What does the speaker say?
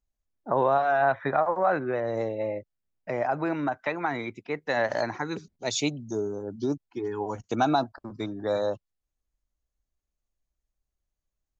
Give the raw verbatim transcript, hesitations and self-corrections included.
هو في الأول آه، آه، قبل ما أتكلم عن الإتيكيت، آه، أنا حابب أشيد آه، بيك آه، واهتمامك بال-